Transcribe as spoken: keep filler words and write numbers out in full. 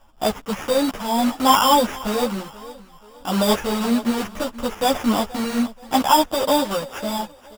At the same time, my eyes failed me. A mortal weakness took possession of me, and I fell over a chair.